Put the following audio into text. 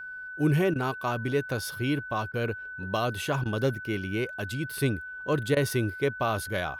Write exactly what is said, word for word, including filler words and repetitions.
انہیں ناقابل تسخیر پا کر بادشاہ مدد کے لیے اجیت سنگھ اور جے سنگھ کے پاس گیا۔